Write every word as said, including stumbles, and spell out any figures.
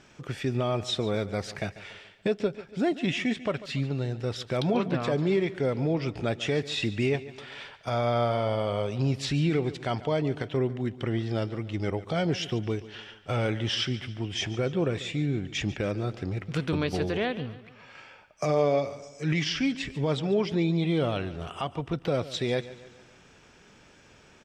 финансовая доска. Это, знаете, еще и спортивная доска. Может ну, быть, да. Америка может начать себе а, инициировать кампанию, которая будет проведена другими руками, чтобы а, лишить в будущем году Россию чемпионата мира по футболу. Вы думаете, это реально? А, лишить, возможно, и нереально, а попытаться и